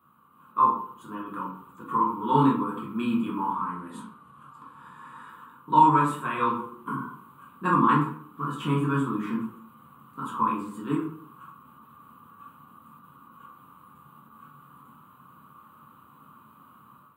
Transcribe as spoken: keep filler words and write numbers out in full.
Oh, so there we go. The program will only work in medium or high res. Low res fail. Never mind. Let's change the resolution. That's quite easy to do.